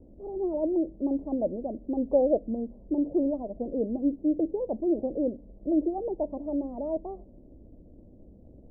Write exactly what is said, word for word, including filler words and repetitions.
ไม่ได้แล้วมันทำแบบนี้กับมันโกหกมึงมันคุยไลน์กับคนอื่นมันไปเที่ยวกับผู้หญิงคนอื่นมึงคิดว่ามันจะพัฒนาได้ปะ